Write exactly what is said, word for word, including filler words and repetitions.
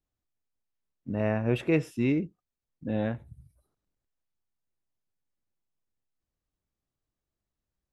né? Eu esqueci, né?